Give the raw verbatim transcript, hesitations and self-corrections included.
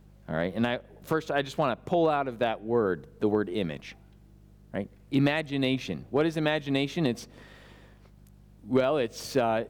All right, and I first I just want to pull out of that word the word image. Right? Imagination. What is imagination? It's well, it's uh,